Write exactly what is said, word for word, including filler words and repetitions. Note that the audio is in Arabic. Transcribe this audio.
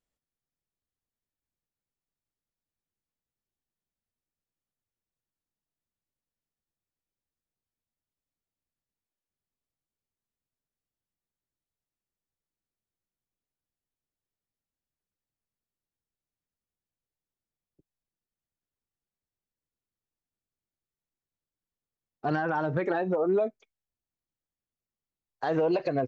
انا على فكره عايز اقول لك عايز اقول لك انا